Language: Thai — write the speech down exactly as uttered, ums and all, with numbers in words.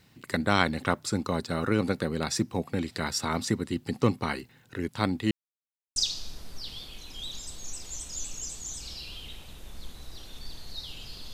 กันได้นะครับซึ่งก็จะเริ่มตั้งแต่เวลา สิบหกนาฬิกาสามสิบนาทีเป็นต้นไปหรือท่านที่